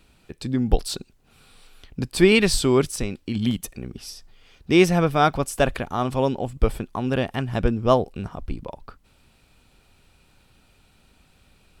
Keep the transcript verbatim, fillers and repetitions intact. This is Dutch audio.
te doen botsen. De tweede soort zijn elite enemies. Deze hebben vaak wat sterkere aanvallen of buffen andere en hebben wel een H P-balk.